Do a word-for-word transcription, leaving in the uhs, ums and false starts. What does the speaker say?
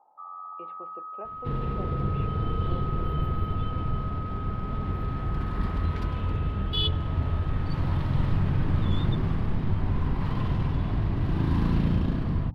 It was a pleasant